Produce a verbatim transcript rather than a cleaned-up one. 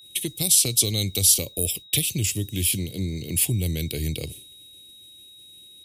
gepasst hat, sondern dass da auch technisch wirklich ein, ein Fundament dahinter war.